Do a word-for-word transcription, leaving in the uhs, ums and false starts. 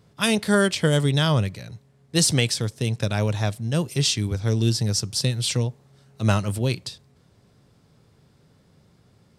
I encourage her every now and again. This makes her think that I would have no issue with her losing a substantial amount of weight.